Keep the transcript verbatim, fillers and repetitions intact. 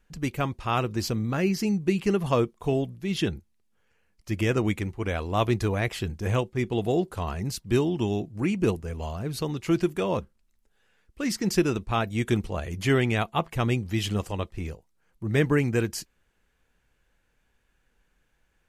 to become part of this amazing beacon of hope called Vision. Together we can put our love into action to help people of all kinds build or rebuild their lives on the truth of God. Please consider the part you can play during our upcoming Vision-a-thon appeal, remembering that it's